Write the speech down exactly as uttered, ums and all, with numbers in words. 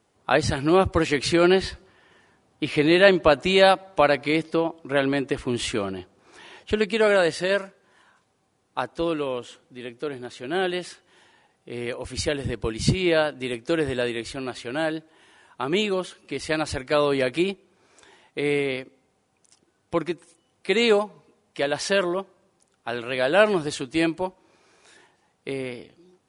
a esas nuevas proyecciones y genera empatía para que esto realmente funcione. Yo le quiero agradecer a todos los directores nacionales, eh, oficiales de policía, directores de la Dirección Nacional, amigos que se han acercado hoy aquí, eh, porque creo que al hacerlo, al regalarnos de su tiempo, eh,